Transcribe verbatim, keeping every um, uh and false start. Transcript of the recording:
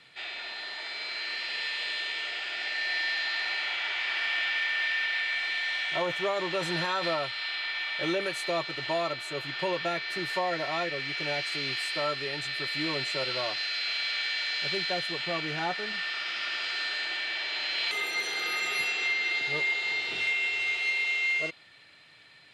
Our throttle doesn't have a, a limit stop at the bottom, so if you pull it back too far to idle, you can actually starve the engine for fuel and shut it off. I think that's what probably happened. Nope.